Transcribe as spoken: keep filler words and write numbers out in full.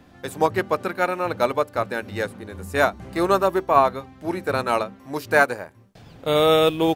इस मौके पत्रकारां नाल गलबात करदिआं डी एस पी ने दस्सिया कि उन्हां दा विभाग पूरी तरह नाल मुस्तैद है। लोक